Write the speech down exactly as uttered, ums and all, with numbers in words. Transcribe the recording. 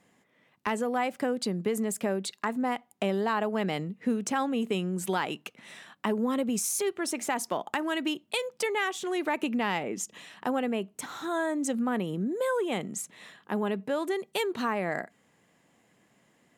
As a life coach and business coach, I've met a lot of women who tell me things like, I want to be super successful. I want to be internationally recognized. I want to make tons of money, millions. I want to build an empire.